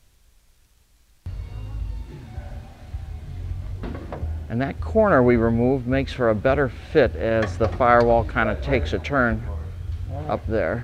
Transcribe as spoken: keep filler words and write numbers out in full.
And that corner we removed makes for a better fit as the firewall kind of takes a turn up there.